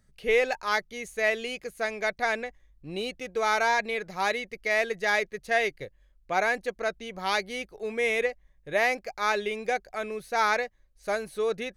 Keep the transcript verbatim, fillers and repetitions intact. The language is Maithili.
खेल आकि शैलीक सङ्गठन नीति द्वारा निर्धारित कयल जाइत छैक, परञ्च प्रतिभागीक उमेर, रैङ्क आ लिङ्गक अनुसार संशोधित